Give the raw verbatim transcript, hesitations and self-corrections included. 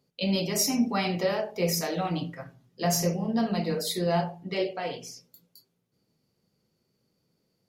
En ella se encuentra Tesalónica, la segunda mayor ciudad del país.